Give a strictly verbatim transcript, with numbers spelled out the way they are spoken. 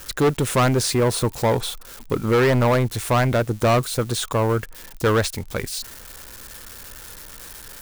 It's good to find the seal so close, but very annoying to find that the dogs have discovered their resting place.